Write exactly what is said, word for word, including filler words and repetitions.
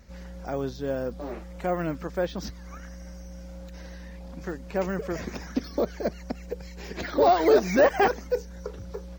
I was uh, covering a professional... for covering... For, what was that?